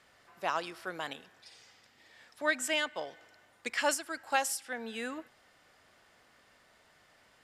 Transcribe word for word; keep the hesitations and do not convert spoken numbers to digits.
value for money. For example, because of requests from you,